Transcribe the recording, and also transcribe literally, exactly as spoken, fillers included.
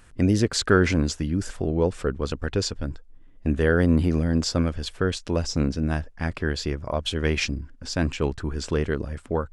In these excursions the youthful Wilfred was a participant, and therein he learned some of his first lessons in that accuracy of observation essential to his later life work.